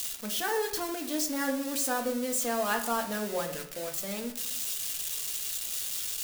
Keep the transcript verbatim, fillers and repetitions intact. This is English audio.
When Charlotte told me just now you were sobbing, Miss Hale, I thought no wonder, poor thing.